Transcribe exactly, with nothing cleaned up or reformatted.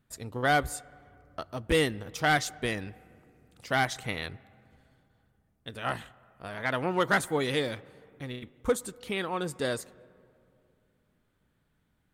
and grabs a, a bin, a trash bin, trash can. And uh, I got a one more request for you here. And he puts the can on his desk.